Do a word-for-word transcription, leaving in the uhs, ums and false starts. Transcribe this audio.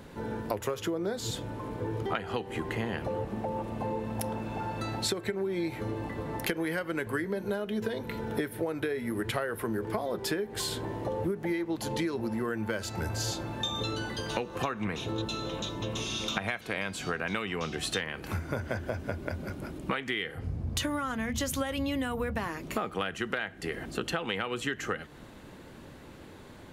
I'll trust you on this? I hope you can. So can we, can we have an agreement now, do you think? If one day you retire from your politics, you would be able to deal with your investments. Oh, pardon me. I have to answer it. I know you understand. My dear. Toronto, just letting you know we're back. Oh, glad you're back, dear. So tell me, how was your trip?